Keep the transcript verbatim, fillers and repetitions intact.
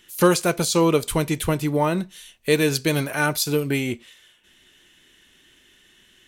first episode of twenty twenty-one. It has been an absolutely